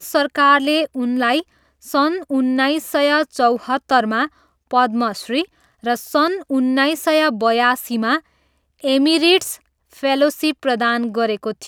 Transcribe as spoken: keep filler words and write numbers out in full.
सरकारले उनलाई सन् उन्नाइस सय चौहत्तरमा पद्मश्री र सन् उन्नाइस सय बयासीमा एमेरिटस् फेलोसिप प्रदान गरेको थियो।